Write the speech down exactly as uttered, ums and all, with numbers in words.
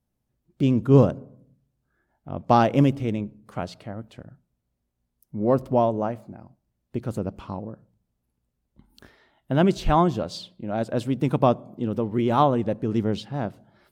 being good uh, by imitating Christ's character. Worthwhile life now because of the power. And let me challenge us, you know, as, as we think about, you know, the reality that believers have.